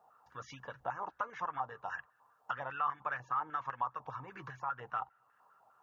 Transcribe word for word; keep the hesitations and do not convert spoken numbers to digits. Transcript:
वसी करता है और तंग फरमा देता है। अगर अल्लाह हम पर एहसान ना फरमाता तो हमें भी धसा देता।